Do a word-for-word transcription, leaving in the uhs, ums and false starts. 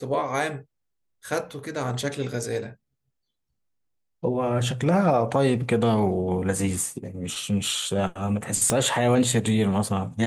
انطباع عام خدته كده عن شكل الغزالة؟ هو شكلها طيب كده ولذيذ، يعني مش مش ما تحسهاش حيوان شرير مثلا.